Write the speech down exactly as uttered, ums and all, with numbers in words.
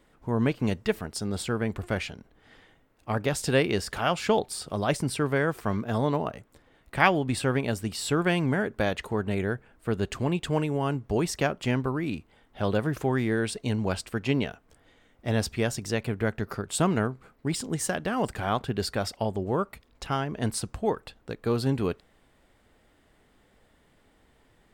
who are making a difference in the surveying profession. Our guest today is Kyle Schultz, a licensed surveyor from Illinois. Kyle will be serving as the Surveying Merit Badge Coordinator for the twenty twenty-one Boy Scout Jamboree, held every four years in West Virginia. N S P S Executive Director Kurt Sumner recently sat down with Kyle to discuss all the work, time, and support that goes into it.